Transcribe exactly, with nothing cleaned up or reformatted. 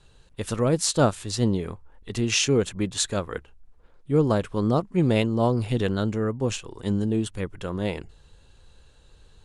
If the right stuff is in you, it is sure to be discovered. Your light will not remain long hidden under a bushel in the newspaper domain.